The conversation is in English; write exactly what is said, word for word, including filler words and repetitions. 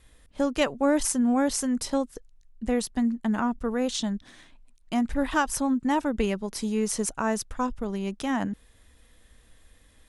He'll get worse and worse until th- there's been an operation, and perhaps he'll never be able to use his eyes properly again.